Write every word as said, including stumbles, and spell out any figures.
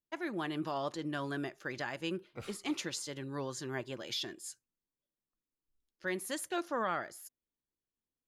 Everyone involved in no-limit freediving is interested in rules and regulations. Francisco Ferraris.